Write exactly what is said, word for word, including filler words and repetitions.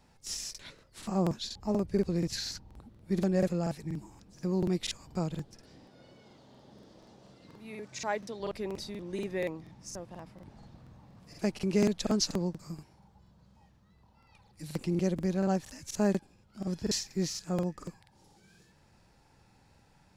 It's for ours. Other people, it's we don't have a life anymore. They will make sure about it. Have you tried to look into leaving South Africa? If I can get a chance, I will go. If I can get a better life that side of this, yes, I will go.